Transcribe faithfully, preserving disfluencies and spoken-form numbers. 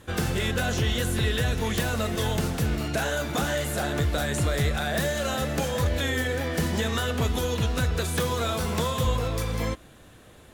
И даже если лягу я на дно, давай заметай свои аэропорты. Мне на погоду так-то все равно.